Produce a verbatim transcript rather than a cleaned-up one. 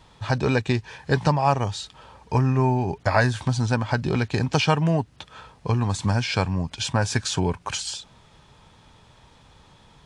حد يقول لك ايه انت معرس، قول له عايز مثلا زي ما حد يقول لك ايه انت شرموط، قول له ما اسمهاش شرموط، اسمها سكس وركرز.